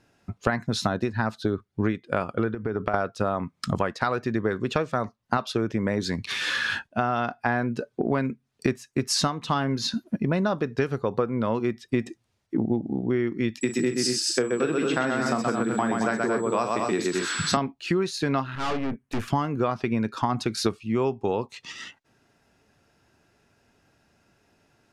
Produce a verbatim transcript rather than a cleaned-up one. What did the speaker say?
frankness, I did have to read uh, a little bit about um, a vitality debate, which I found absolutely amazing. Uh, and when it's it's sometimes it may not be difficult, but you know it it. We, it, it, it is a little bit challenging sometimes to define exactly what Gothic is. So I'm curious to know how you define Gothic in the context of your book.